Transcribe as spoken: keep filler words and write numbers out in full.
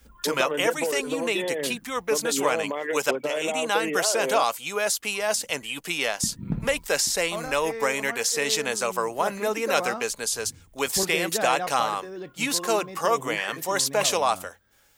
To mount everything you need to keep your business running with up to eighty-nine percent off U S P S and U P S. Make the same no-brainer decision as over one million other businesses with Stamps dot com. Use code PROGRAM for a special offer.